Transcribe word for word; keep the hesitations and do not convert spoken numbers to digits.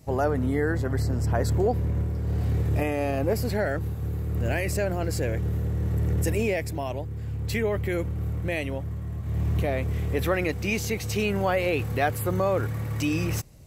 eleven years, ever since high school. And this is her, the ninety-seven Honda Civic. It's an E X model, two-door coupe, manual. Okay, it's running a D sixteen Y eight. That's the motor. D